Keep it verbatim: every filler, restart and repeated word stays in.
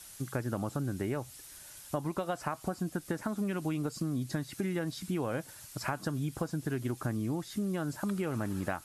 까지 넘어섰는데요. 물가가 사 퍼센트대 상승률을 보인 것은 이천십일 년 십이월 사 점 이 퍼센트를 기록한 이후 십 년 삼 개월 만입니다.